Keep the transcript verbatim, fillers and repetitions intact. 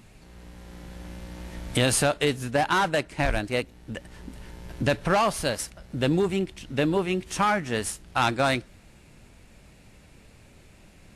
Yeah, so it's the other current. Yeah, the, the process, the moving, the moving charges are going